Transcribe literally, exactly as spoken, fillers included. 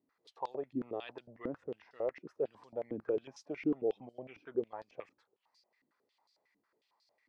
Apostolic United Brethren Church ist eine fundamentalistische mormonische Gemeinschaft.